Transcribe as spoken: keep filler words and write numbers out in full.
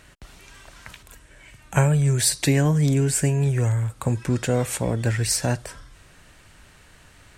Are you still using your computer for the reset?